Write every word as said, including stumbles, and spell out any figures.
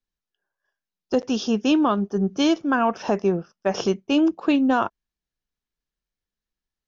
Dydy hi ddim ond yn dydd Mawrth heddiw, felly dim cwyno